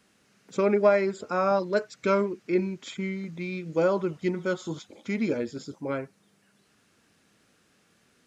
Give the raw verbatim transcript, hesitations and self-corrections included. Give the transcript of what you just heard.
So anyways, uh, let's go into the world of Universal Studios. This is my